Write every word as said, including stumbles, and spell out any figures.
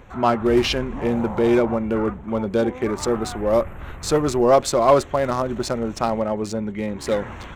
migration in the beta when there were when the dedicated servers were up servers were up so I was playing one hundred percent of the time when I was in the game. So